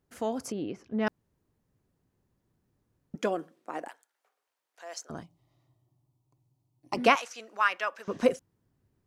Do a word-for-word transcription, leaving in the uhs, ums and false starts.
forties. Now, done by then, personally. I get if you, why don't people put